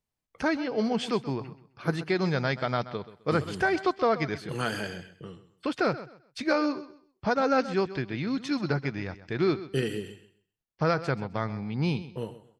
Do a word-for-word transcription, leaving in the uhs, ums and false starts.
対に面白く弾けるんじゃないかなと、私期待しとったわけですよ。はいはいはい、うん、そしたら、違うパララジオって言って YouTube だけでやってる、パラちゃんの番組に、